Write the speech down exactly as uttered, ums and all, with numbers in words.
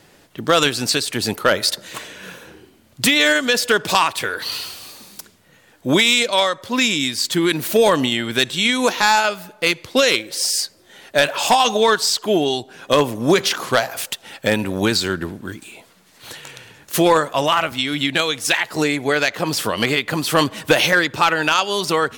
Dear brothers and sisters in Christ, dear Mister Potter, we are pleased to inform you that you have a place at Hogwarts School of Witchcraft and Wizardry. For a lot of you, you know exactly where that comes from. It comes from the Harry Potter novels, or